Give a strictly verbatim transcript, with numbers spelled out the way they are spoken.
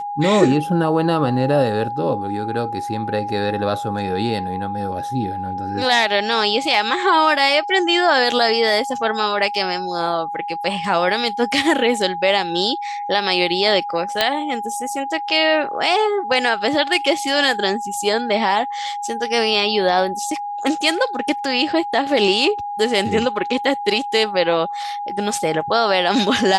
No, y es una buena manera de ver todo, porque yo creo que siempre hay que ver el vaso medio lleno y no medio vacío, ¿no? Entonces, Claro, no, y o sea, más ahora he aprendido a ver la vida de esa forma ahora que me he mudado, porque pues ahora me toca resolver a mí la mayoría de cosas, entonces siento que, eh, bueno, a pesar de que ha sido una transición dejar, siento que me ha ayudado, entonces entiendo por qué tu hijo está feliz, o sea, sí. entiendo por qué estás triste, pero eh, no sé, lo puedo ver a ambos lados.